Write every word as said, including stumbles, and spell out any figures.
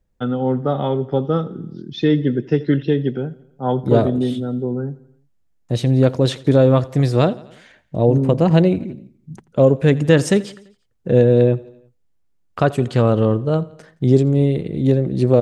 Hani orada Avrupa'da şey gibi, tek ülke gibi, Avrupa Ya Birliği'nden dolayı. Ya şimdi yaklaşık bir ay vaktimiz var Hmm. Avrupa'da. Hani Avrupa'ya gidersek e, kaç ülke var orada? yirmi yirmi civarı